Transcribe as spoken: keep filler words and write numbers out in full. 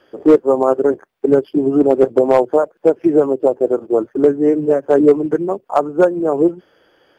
ሴት በማድረግ ስለዚህ ብዙ ነገር በማውጣት ሰፊ ዘመቻ ተደርጓል። ስለዚህ የሚያሳየው ምንድነው አብዛኛው ህዝብ